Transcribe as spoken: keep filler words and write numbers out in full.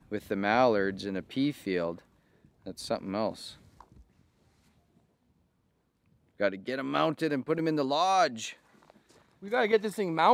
with the mallards in a pea field. That's something else. Got to get them mounted and put them in the lodge. We got to get this thing mounted.